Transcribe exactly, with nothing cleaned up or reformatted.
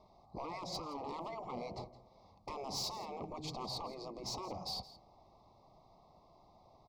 lay aside every weight and the sin which does so easily beset us.